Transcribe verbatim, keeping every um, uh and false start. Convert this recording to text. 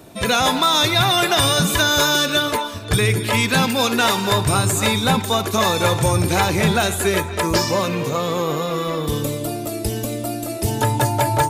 रामायण सार लेखी राम नाम भासिला पथर बंधा हेला से तू बंध